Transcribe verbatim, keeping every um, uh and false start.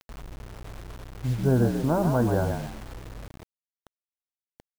Весна моя.